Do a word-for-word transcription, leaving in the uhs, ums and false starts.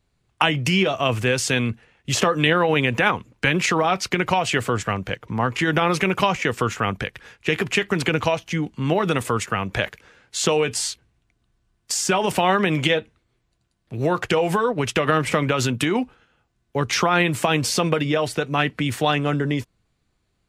idea of this, and you start narrowing it down. Ben Sherratt's going to cost you a first-round pick. Mark Giordano's going to cost you a first-round pick. Jacob Chychrun's going to cost you more than a first-round pick. So it's sell the farm and get worked over, which Doug Armstrong doesn't do, or try and find somebody else that might be flying underneath